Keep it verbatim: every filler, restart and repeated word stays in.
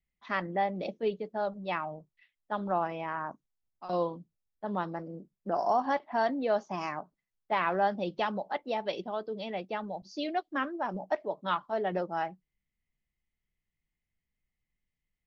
hành lên để phi cho thơm dầu, xong rồi à, ừ xong rồi mình đổ hết hến vô xào. Xào lên thì cho một ít gia vị thôi, tôi nghĩ là cho một xíu nước mắm và một ít bột ngọt thôi là được rồi.